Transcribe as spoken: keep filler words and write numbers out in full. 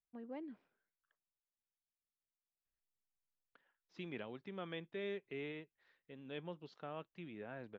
Muy bueno. Sí, mira, últimamente eh, en- hemos buscado actividades,